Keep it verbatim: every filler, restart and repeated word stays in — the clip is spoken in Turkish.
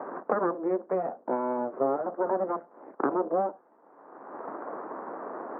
Tamam, büyük bir e, zorluk olabilir ama bu